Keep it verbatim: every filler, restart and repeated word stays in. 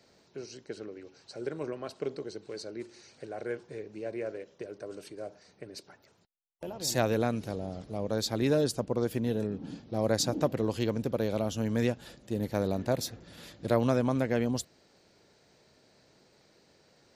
Eso sí que se lo digo. Saldremos lo más pronto que se puede salir en la red eh, viaria de, de alta velocidad en España. Se adelanta la, la hora de salida, está por definir el, la hora exacta, pero lógicamente para llegar a las nueve y media tiene que adelantarse. Era una demanda que habíamos